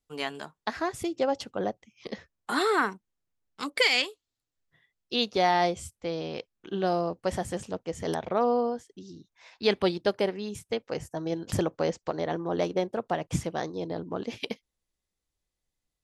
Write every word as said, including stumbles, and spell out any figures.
Ondeando. Ajá, sí, lleva chocolate. Ah, ok. Y ya este, lo, pues haces lo que es el arroz y, y el pollito que herviste, pues también se lo puedes poner al mole ahí dentro para que se bañe en el mole.